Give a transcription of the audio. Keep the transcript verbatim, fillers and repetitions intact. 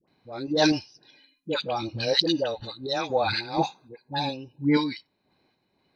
vạn danh cho toàn thể tín đồ Phật giáo hòa hảo, được an vui.